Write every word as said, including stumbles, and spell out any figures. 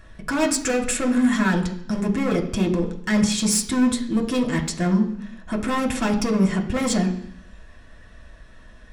The cards dropped from her hand on the billiard table, and she stood looking at them, her pride fighting with her pleasure.